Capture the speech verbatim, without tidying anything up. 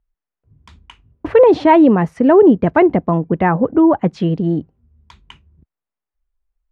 kofunan shayi masu launi daban-daban guda huɗu a jere.